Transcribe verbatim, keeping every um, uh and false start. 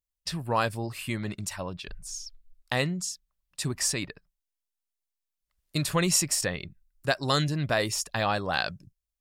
to rival human intelligence and to exceed it. In twenty sixteen, that London-based A I lab